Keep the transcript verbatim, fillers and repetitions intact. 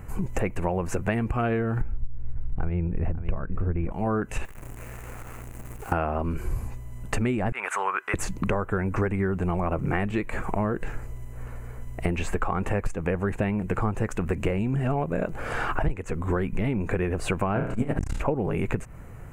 take the role of as a vampire. I mean, it had I mean, dark, gritty art. Um, to me, I think it's a little bit, it's darker and grittier than a lot of Magic art. And just the context of everything, the context of the game and all of that. I think it's a great game. Could it have survived? Yes, totally. It could.